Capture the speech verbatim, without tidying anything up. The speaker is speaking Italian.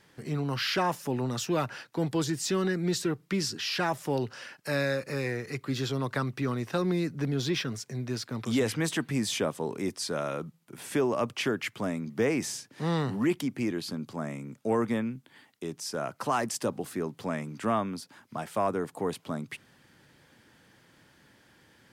in uno shuffle, una sua composizione, mister Peace Shuffle, eh, eh, e qui ci sono campioni. Tell me the musicians in this composition. Yes, mister Peace Shuffle, it's uh, Phil Upchurch playing bass, mm. Ricky Peterson playing organ, it's uh, Clyde Stubblefield playing drums, my father, of course, playing piano.